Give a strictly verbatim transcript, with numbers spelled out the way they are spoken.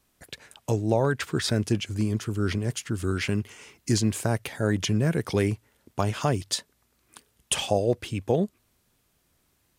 A large percentage of the introversion-extroversion is in fact carried genetically by height. Tall people